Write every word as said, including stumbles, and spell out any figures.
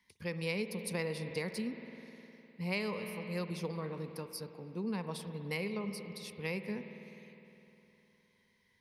premier tot tweeduizend dertien. Heel, ik vond het heel bijzonder dat ik dat uh, kon doen. Hij was toen in Nederland om te spreken.